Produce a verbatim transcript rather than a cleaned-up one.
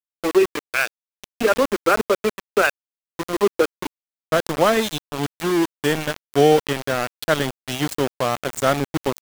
But why would you then go and uh, challenge the use of uh, ZANU people